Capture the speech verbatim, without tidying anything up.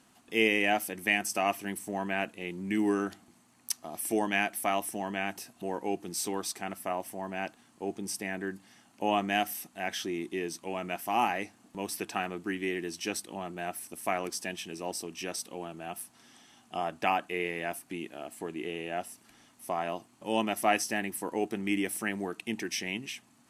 A A F, Advanced Authoring Format, a newer uh, format, file format, more open source kind of file format, open standard. O M F actually is O M F I, most of the time abbreviated as just O M F. The file extension is also just O M F. Uh, .aaf be, uh, for the A A F file. O M F I standing for Open Media Framework Interchange.